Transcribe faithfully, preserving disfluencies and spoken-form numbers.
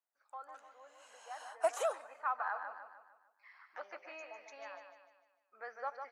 خالص دول بجد دي صعبة قوي. بصي في في بالظبط